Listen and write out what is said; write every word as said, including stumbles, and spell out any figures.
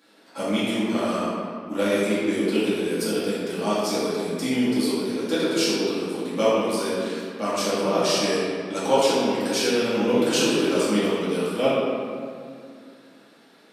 המידיום אולי היעיל ביותר כדי לייצר את האינטראקציה ואת האינטימיות הזו, כדי לתת את השירות הזה, כבר דיברנו על זה פעם שעברה, שלקוח שלנו מתקשר אלינו, לא מתקשר כדי להזמין לנו בדרך כלל,